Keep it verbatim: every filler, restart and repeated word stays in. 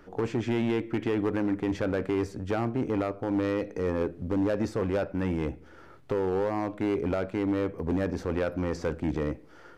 कोशिश यही है पीटीआई गवर्नमेंट के इंशाल्लाह के इस जहाँ भी इलाकों में बुनियादी सहूलियात नहीं है तो वहाँ के इलाके में बुनियादी सहूलियात मैसर की जाए।